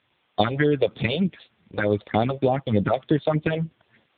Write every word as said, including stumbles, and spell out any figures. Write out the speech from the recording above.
under the paint that was kind of blocking the duct or something.